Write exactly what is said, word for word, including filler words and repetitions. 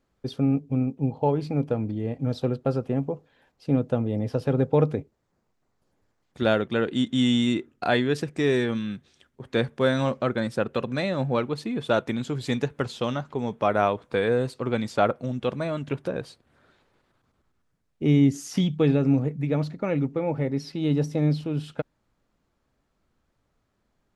es un, un, un hobby, sino también, no es solo es pasatiempo, sino también es hacer deporte. Claro, claro. Y, y hay veces que mm, ustedes pueden or- organizar torneos o algo así. O sea, ¿tienen suficientes personas como para ustedes organizar un torneo entre ustedes? Y sí, pues las mujeres, digamos que con el grupo de mujeres, sí, ellas tienen sus